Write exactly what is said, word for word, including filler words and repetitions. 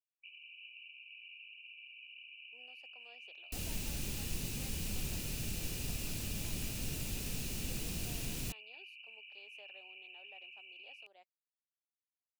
No sé cómo decirlo. O sea, todos los años como que se reúnen a hablar en familia sobre